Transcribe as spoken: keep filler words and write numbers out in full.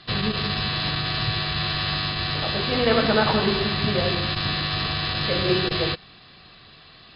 فكأني مثلا آخذ الجنسية الكلمية